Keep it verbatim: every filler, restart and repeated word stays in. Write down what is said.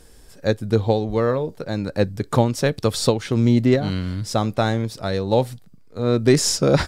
at the whole world and at the concept of social media. Mm. Sometimes I love uh, this uh,